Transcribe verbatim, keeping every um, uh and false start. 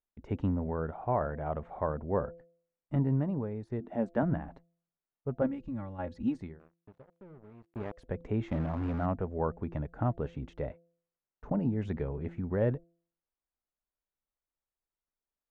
taking the word hard out of hard work, and in many ways it has done that. But by making our lives easier, it's also raised the expectation on the amount of work we can accomplish each day. Twenty years ago, if you read